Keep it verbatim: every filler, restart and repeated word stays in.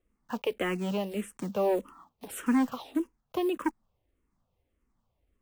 かけてあげるんですけど、それが本当にこ